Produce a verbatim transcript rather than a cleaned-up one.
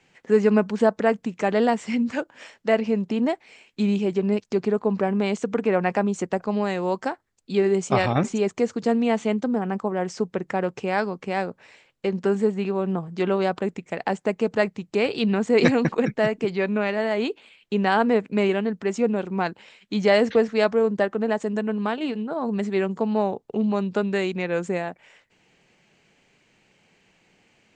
Entonces yo me puse a practicar el acento de Argentina y dije, yo, ne- yo quiero comprarme esto porque era una camiseta como de Boca. Y yo decía, Ajá. si es que escuchan mi acento, me van a cobrar súper caro. ¿Qué hago? ¿Qué hago? Entonces digo, no, yo lo voy a practicar. Hasta que practiqué y no se dieron cuenta de que yo no era de ahí y nada, me, me dieron el precio normal. Y ya después fui a preguntar con el acento normal y no, me subieron como un montón de dinero. O sea,